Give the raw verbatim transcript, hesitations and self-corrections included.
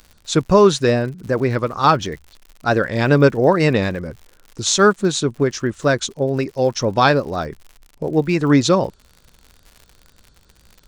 Suppose, then, that we have an object, either animate or inanimate, the surface of which reflects only ultraviolet light. What will be the result?